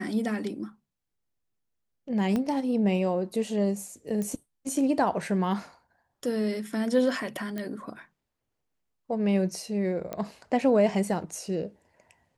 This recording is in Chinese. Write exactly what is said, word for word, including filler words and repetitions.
南意大利吗？南意大利没有，就是西呃西西里岛是吗？对，反正就是海滩那一块儿。我没有去，但是我也很想去。